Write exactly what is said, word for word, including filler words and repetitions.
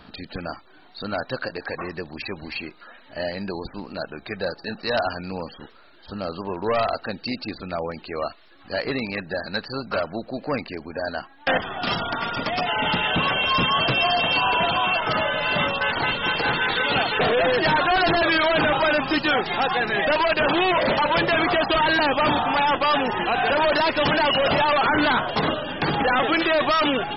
tituna suna ta kaɗe-kaɗe da bushe-bushe a yayin da wasu na ɗauke da tsintsiya a hannuwansu suna zuba ruwa akan titi suna wankewa. Ga irin yadda na tarar da bukukuwan ke gudana. Ya dole ne mu yi wannan farin cikin saboda mu abin da muke so Allah ya bamu kuma ya bamu, saboda haka muna godiya wa Allah da abin da ya bamu.